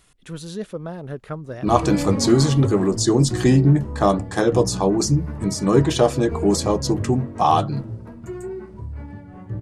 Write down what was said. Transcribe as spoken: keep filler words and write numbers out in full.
Nach den französischen Revolutionskriegen kam Kalbertshausen ins neu geschaffene Großherzogtum Baden.